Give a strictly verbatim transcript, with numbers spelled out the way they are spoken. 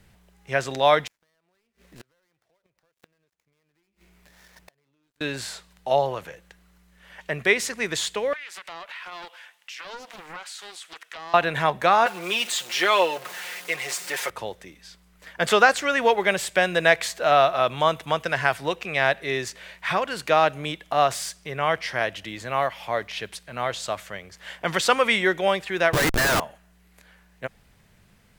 He has a large family. He's a very important person in his community. And he loses all of it. And basically the story is about how Job wrestles with God and how God meets Job in his difficulties. And so that's really what we're going to spend the next uh, month, month and a half looking at is how does God meet us in our tragedies, in our hardships, in our sufferings? And for some of you, you're going through that right now. You know,